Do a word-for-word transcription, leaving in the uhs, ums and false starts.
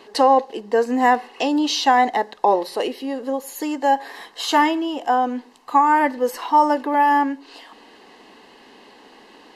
top, it doesn't have any shine at all. So if you will see the shiny um, card with hologram